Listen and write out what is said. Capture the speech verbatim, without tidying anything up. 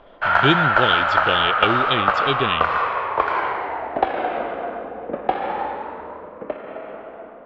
Been right by oh eight again.